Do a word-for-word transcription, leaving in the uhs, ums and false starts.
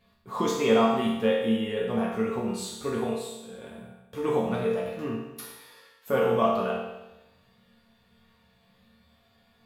justerat lite i de här produktions, produktions, eh, produktionen helt enkelt. Mm. För att möta det.